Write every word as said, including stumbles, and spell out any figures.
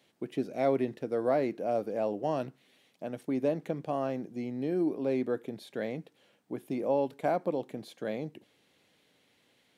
which is out into the right of L one. And if we then combine the new labor constraint with the old capital constraint,